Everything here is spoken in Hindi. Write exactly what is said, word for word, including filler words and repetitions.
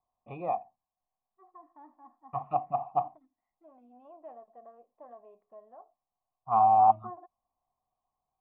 ठीक है। नहीं नहीं, थोड़ा थोड़ा थोड़ा वेट कर लो। हाँ।